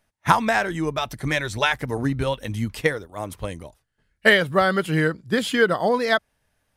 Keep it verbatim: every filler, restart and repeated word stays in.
How mad are you about the Commanders' lack of a rebuild, and do you care that Ron's playing golf? Hey, it's Brian Mitchell here. This year, the only app